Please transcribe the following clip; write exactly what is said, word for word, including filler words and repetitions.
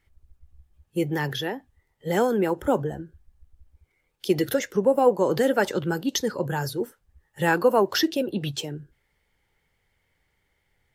Jednakże Leon miał problem. Kiedy ktoś próbował go oderwać od magicznych obrazów, reagował krzykiem i biciem.